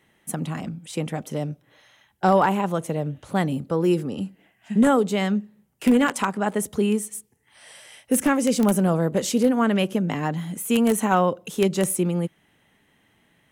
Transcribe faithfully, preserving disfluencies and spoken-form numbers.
sometime. She interrupted him. Oh, I have looked at him. Plenty. Believe me. No, Jim. Can we not talk about this, please? This conversation wasn't over, but she didn't want to make him mad, seeing as how he had just seemingly